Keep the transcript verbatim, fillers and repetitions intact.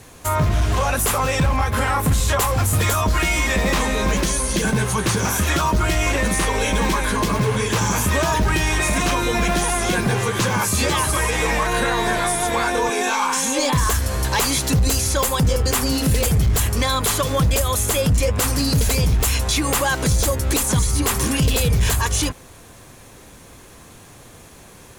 But it's solid on my ground for sure. I'm still breathing. I never die. Still breathing. I'm solid on my crown. I know they lie. Still breathing. Still on me. I never die. Still solid on my crown. That's why I know they lie. Yeah. I used to be someone that believed in. Now I'm someone they all say they believe in. Kill rappers, choke beats, I'm still breathing. I trip.